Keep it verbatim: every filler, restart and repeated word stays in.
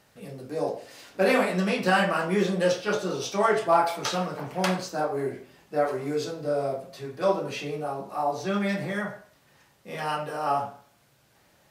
in the build. But anyway, in the meantime, I'm using this just as a storage box for some of the components that we're that we're using to, to build the machine. I'll, I'll zoom in here, and uh,